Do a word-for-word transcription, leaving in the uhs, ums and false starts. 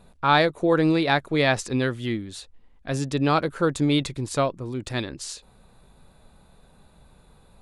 I accordingly acquiesced in their views, as it did not occur to me to consult the lieutenants.